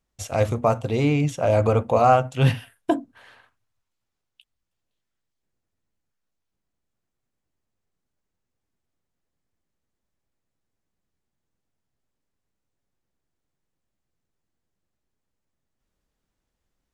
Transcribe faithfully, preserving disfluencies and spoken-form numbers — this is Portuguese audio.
Aí fui pra três, aí agora quatro.